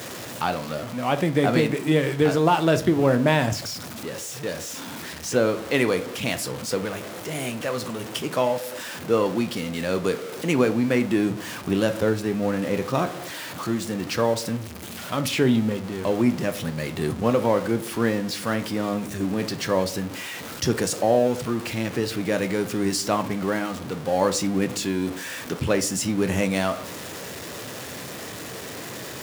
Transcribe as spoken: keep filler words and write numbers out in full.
I don't know. No, I think they I think mean, that, yeah, there's I, a lot less people wearing masks. Yes, yes. So anyway, canceled. So we're like, dang, that was going to kick off the weekend, you know. But anyway, we made do. We left Thursday morning, eight o'clock, cruised into Charleston. I'm sure you made do. Oh, we definitely made do. One of our good friends, Frank Young, who went to Charleston, took us all through campus. We got to go through his stomping grounds with the bars he went to, the places he would hang out.